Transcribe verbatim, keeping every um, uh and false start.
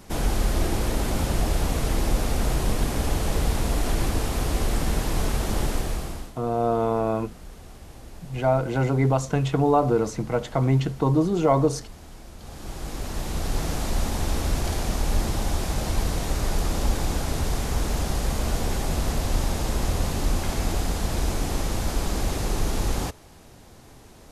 Uh, já, já joguei bastante emulador, assim, praticamente todos os jogos que